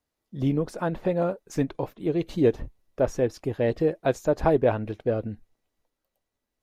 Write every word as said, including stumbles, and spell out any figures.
Linux-Anfänger sind oft irritiert, dass selbst Geräte als Datei behandelt werden.